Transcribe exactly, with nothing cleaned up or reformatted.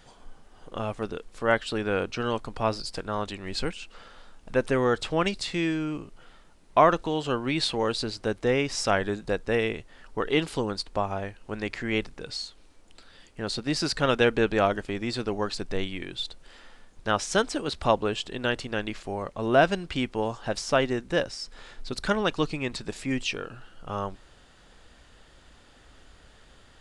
uh, for the for actually the Journal of Composites Technology and Research, that there were twenty-two articles or resources that they cited that they were influenced by when they created this. You know, so this is kind of their bibliography. These are the works that they used. Now, since it was published in nineteen ninety-four, eleven people have cited this. So it's kind of like looking into the future. Um,